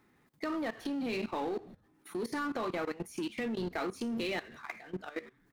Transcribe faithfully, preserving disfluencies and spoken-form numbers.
今日天氣好，斧山道游泳池出面九千幾人排緊隊。